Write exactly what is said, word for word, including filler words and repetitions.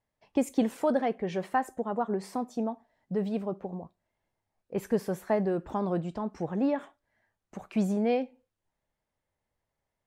Qu'est-ce qu'il faudrait que je fasse pour avoir le sentiment de vivre pour moi? Est-ce que ce serait de prendre du temps pour lire, pour cuisiner,